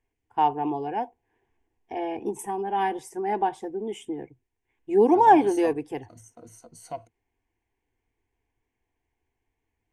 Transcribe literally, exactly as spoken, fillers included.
kavram olarak e, insanları ayrıştırmaya başladığını düşünüyorum. Yorum Biraz ayrılıyor sap, bir kere. Sap, sap,